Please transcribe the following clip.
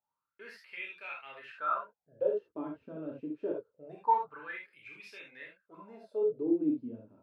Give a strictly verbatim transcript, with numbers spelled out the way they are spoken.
इस खेल का आविष्कार डच पाठशाला शिक्षक निको ब्रोएक यूइसेन ने उन्नीस सौ दो में किया था।